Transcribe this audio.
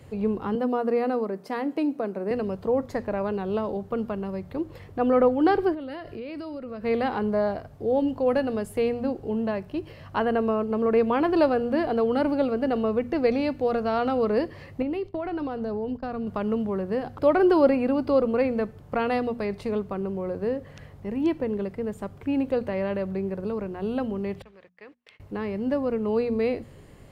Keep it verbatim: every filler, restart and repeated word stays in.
அந்த மாதிரியான ஒரு சாண்டிங் பண்ணுறதே நம்ம த்ரோட் சக்கராவை நல்லா ஓப்பன் பண்ண வைக்கும். நம்மளோட உணர்வுகளை ஏதோ ஒரு வகையில் அந்த ஓம் கூட நம்ம சேர்ந்து உண்டாக்கி அதை நம்ம நம்மளுடைய மனதில் வந்து அந்த உணர்வுகள் வந்து நம்ம விட்டு வெளியே போகிறதான ஒரு நினைப்போடு நம்ம அந்த ஓம்காரம் பண்ணும் பொழுது தொடர்ந்து ஒரு இருபத்தோரு முறை இந்த பிராணாயாம பயிற்சிகள் பண்ணும் பொழுது நிறைய பெண்களுக்கு இந்த சப்கிளினிக்கல் தைராய்டு அப்படிங்கிறதுல ஒரு நல்ல முன்னேற்றம் இருக்குது. நான் எந்த ஒரு நோயுமே